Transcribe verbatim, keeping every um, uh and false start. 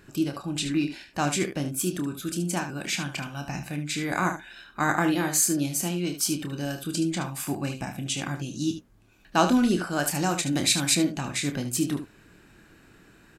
低的控制率导致本季度租金价格上涨了 百分之二， 而二零二四年三月季度的租金涨幅为 百分之二点一。 劳动力和材料成本上升导致本季度